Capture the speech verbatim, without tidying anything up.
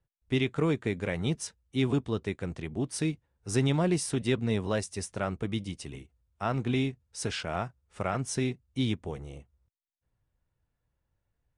Перекройкой границ и выплатой контрибуций занимались судебные власти стран-победителей – Англии, США, Франции и Японии.